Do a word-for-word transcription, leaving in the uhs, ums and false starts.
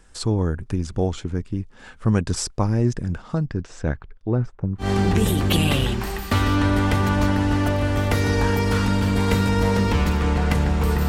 soared these Bolsheviki from a despised and hunted sect less than... Be game.